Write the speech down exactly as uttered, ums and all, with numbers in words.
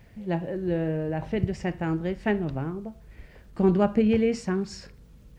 La, le, la fête de Saint-André, fin novembre, qu'on doit payer l'essence.